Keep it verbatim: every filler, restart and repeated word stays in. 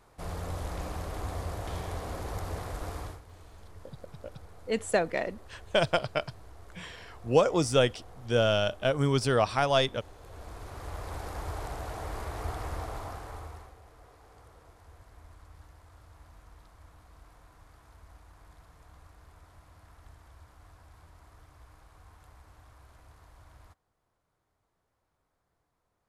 It's so good. What was like the, I mean, was there a highlight of